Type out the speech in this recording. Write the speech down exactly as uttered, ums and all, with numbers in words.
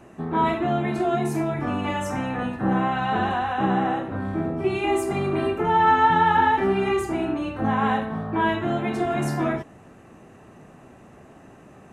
I will rejoice, for he has made me glad. He has made me glad, he has made me glad. I will rejoice, for